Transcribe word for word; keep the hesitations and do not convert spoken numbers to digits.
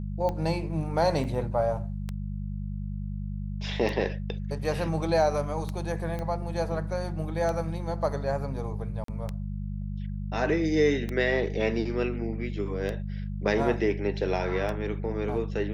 वो नहीं, मैं नहीं झेल पाया। जैसे मुगले आजम है, उसको देखने के बाद मुझे ऐसा लगता है मुगले आजम नहीं, मैं पगले आजम जरूर बन जाऊंगा। अरे ये मैं एनिमल मूवी जो है भाई, मैं हाँ देखने चला गया। मेरे को मेरे हाँ। को सही